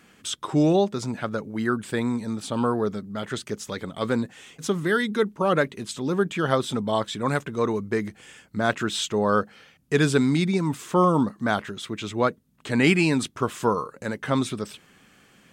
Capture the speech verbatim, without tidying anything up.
It's cool. Doesn't have that weird thing in the summer where the mattress gets like an oven. It's a very good product. It's delivered to your house in a box. You don't have to go to a big mattress store. It is a medium firm mattress, which is what Canadians prefer. And it comes with a th-